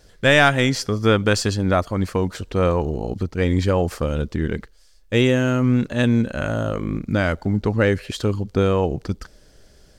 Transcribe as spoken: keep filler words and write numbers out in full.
Nee, ja, eens. Dat het beste is inderdaad gewoon die focus op de, op de training zelf uh, natuurlijk. Hey, um, en um, nou ja, kom ik toch eventjes terug op de... Op de